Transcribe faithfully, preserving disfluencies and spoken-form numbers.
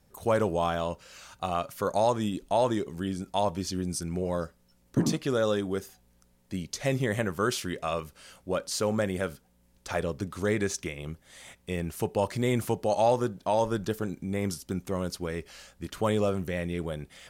quite a while uh, for all the all the reasons, obvious reasons and more, particularly with the ten-year anniversary of what so many have titled the greatest game in football, Canadian football, all the all the different names that's been thrown its way, the twenty eleven Vanier, when